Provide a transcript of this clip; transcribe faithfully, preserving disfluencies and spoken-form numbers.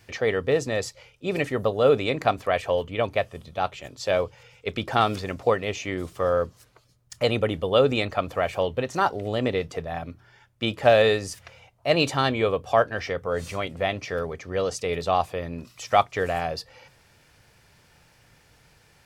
trade or business, even if you're below the income threshold, you don't get the deduction. So it becomes an important issue for anybody below the income threshold, but it's not limited to them, because anytime you have a partnership or a joint venture, which real estate is often structured as,